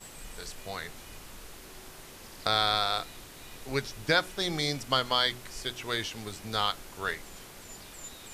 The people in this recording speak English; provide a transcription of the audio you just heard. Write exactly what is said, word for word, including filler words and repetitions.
at this point. Uh, which definitely means my mic situation was not great.